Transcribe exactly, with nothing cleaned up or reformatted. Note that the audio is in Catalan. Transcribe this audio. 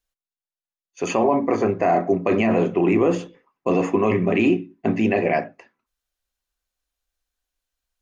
Se solen presentar acompanyades d'olives o de fonoll marí envinagrat.